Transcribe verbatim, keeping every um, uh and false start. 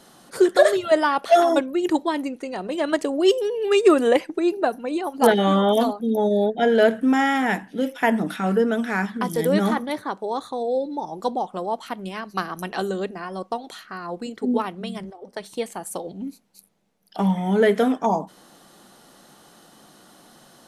คือต้องมีเวลาพามันวิ่งทุกวันจริงๆอ่ะไม่งั้นมันจะวิ่งไม่หยุดเลยวิ่งแบบไม่ยอมหลับเหรอไม่ยอมนอนโอ้ alert มากด้วยพันธุ์ของเขาด้วยมั้งคะออาจจะด้วยย่างนั้นเนาะพันธุ์ด้วยค่ะเพราะว่าเขาหมอก็บอกแล้วว่าพันธุ์เนี้ยหมามัน alert นะเราต้องพาวิ่งทุอืกวันไม่งั้นน้อมงจะเครียดสะสมอ๋อเลยต้องออก